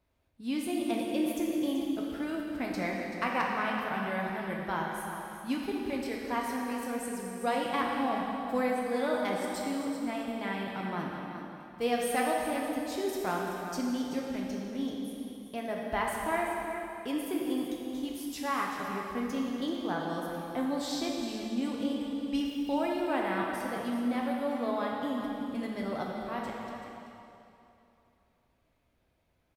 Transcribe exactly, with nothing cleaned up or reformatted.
Using an Instant Ink approved printer, I got mine for under a hundred bucks. You can print your classroom resources right at home for as little as two ninety-nine a month. They have several plans to choose from to meet your printing needs. And the best part, Instant Ink keeps track of your printing ink levels and will ship you new ink before you run out so that you never go low on ink in the middle of a project.